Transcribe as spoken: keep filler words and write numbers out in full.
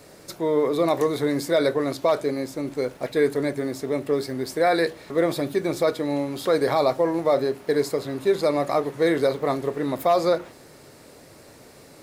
Cu zona produselor industriale, acolo în spate, sunt acele turnete unde se vând produse industriale. Vrem să închidem, să facem un soi de hal acolo, nu va avea pereți toți închiși, dar acoperiș deasupra într-o primă fază.